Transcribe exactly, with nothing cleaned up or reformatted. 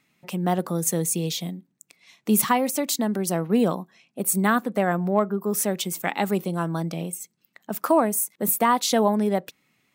American Medical Association. These higher search numbers are real. It's not that there are more Google searches for everything on Mondays. Of course, the stats show only that